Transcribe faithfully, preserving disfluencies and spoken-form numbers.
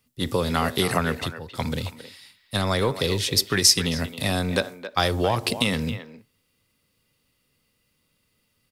people in our eight hundred people company. And I'm like, okay, she's pretty senior. And I walk in